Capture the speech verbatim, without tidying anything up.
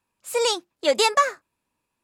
司令，有电报。